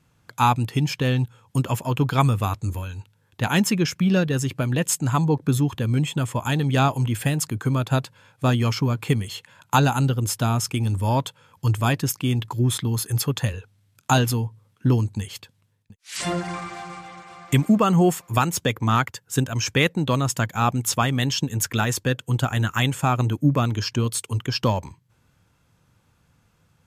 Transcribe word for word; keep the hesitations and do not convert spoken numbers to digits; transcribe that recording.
Abend hinstellen und auf Autogramme warten wollen. Der einzige Spieler, der sich beim letzten Hamburg-Besuch der Münchner vor einem Jahr um die Fans gekümmert hat, war Joshua Kimmich. Alle anderen Stars gingen wort- und weitestgehend grußlos ins Hotel. Also lohnt nicht. Im U-Bahnhof Wandsbek-Markt sind am späten Donnerstagabend zwei Menschen ins Gleisbett unter eine einfahrende U-Bahn gestürzt und gestorben.